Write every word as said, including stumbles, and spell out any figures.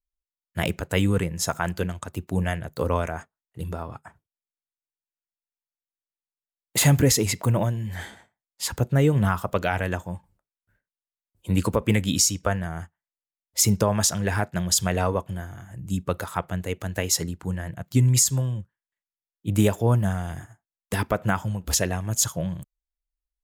na ipatayo rin sa kanto ng Katipunan at Aurora, halimbawa. Siyempre sa isip ko noon, sapat na yung nakakapag-aral ako. Hindi ko pa pinag-iisipan na sintomas ang lahat ng mas malawak na di pagkakapantay-pantay sa lipunan at yun mismong ideya ko na dapat na akong magpasalamat sa kung